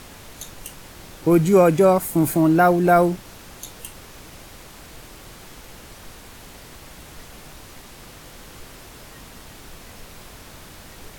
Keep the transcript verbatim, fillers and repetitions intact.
Ojú ọjọ́ funfun láúláú.